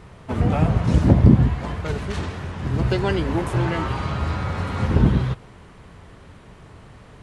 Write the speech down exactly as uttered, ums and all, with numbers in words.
No tengo ningún problema.